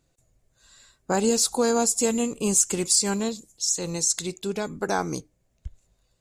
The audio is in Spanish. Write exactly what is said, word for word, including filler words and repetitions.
Varias cuevas tienen inscripciones en escritura brahmi.